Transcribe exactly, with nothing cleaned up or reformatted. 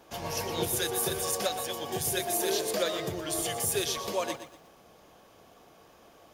Toujours au sept sept six quatre zéro du sexe jusqu'à Yego le succès, j'y crois les